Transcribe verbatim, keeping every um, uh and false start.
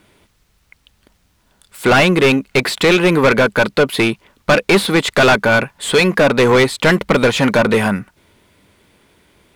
Flying ring ਇੱਕ still ring ਵਰਗਾ ਕਰਤੱਬ ਸੀ, ਪਰ ਇਸ ਵਿੱਚ ਕਲਾਕਾਰ ਸਵਿੰਗ ਕਰਦੇ ਹੋਏ ਸਟੰਟ ਪ੍ਰਦਰਸ਼ਨ ਕਰਦੇ ਹਨ।